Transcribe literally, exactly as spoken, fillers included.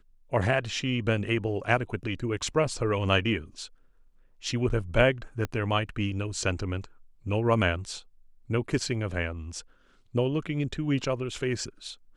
or had she been able adequately to express her own ideas, she would have begged that there might be no sentiment, no romance, no kissing of hands, no looking into each other's faces,